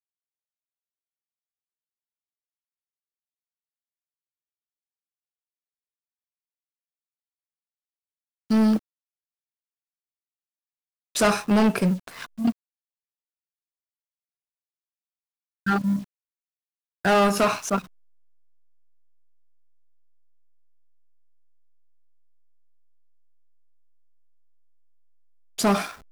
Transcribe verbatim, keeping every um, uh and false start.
مم. صح، ممكن. اه. آه، صح صح. صح.